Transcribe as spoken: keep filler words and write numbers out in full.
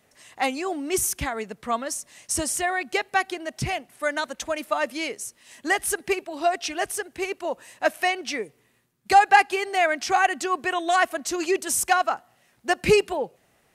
and you'll miscarry the promise. So Sarah, get back in the tent for another twenty-five years. Let some people hurt you. Let some people offend you. Go back in there and try to do a bit of life until you discover the people